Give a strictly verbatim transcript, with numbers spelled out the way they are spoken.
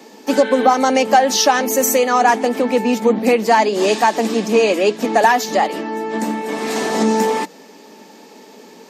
को पुलवामा में कल शाम से सेना और आतंकियों के बीच मुठभेड़ जारी, एक आतंकी ढेर, एक की तलाश जारी।